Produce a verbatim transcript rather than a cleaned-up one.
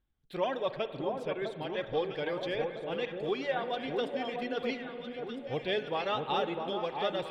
ત્રણ વખત room service માટે ફોન કર્યો છે અને કોઈએ આવવાની તસ્દી લીધી નથી. હોટેલ દ્વારા આ રીતનું વર્તન